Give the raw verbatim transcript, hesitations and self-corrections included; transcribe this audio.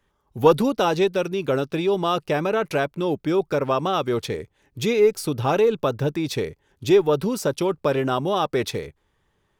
વધુ તાજેતરની ગણતરીઓમાં કેમેરા ટ્રેપનો ઉપયોગ કરવામાં આવ્યો છે, જે એક સુધારેલ પદ્ધતિ છે જે વધુ સચોટ પરિણામો આપે છે.